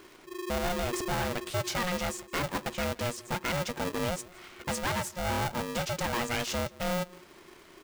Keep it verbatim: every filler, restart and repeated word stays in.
We will be exploring the key challenges and opportunities for energy companies, as well as the role of digitalization in